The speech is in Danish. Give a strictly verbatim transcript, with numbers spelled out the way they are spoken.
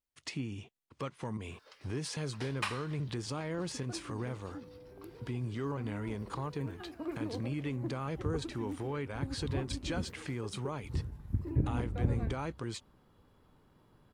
tea, but for me, this has been a burning desire since forever. Being urinary incontinent, and needing diapers to avoid accidents just feels right. I've been in diapers